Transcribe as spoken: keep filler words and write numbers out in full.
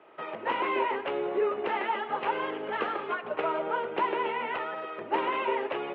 Man, you never heard a sound like a brother.